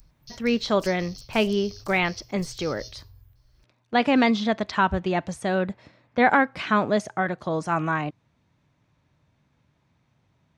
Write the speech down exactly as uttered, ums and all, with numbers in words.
three children, Peggy, Grant, and Stuart. Like I mentioned at the top of the episode, there are countless articles online